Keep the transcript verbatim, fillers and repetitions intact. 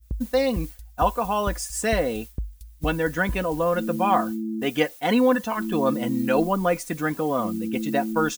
thing alcoholics say when they're drinking alone at the bar. They get anyone to talk to them, and no one likes to drink alone. They get you that first